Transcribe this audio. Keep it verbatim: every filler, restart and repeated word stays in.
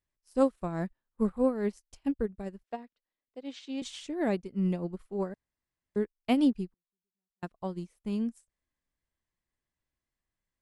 So far, her horror is tempered by the fact that as she is sure I didn't know before, or any people who did not have all these things.